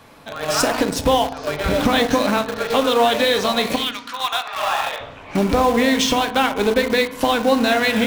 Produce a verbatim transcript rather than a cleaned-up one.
Second spot. Craig Cook have other ideas on the final corner. And Bellevue strike back with a big, big five one there in.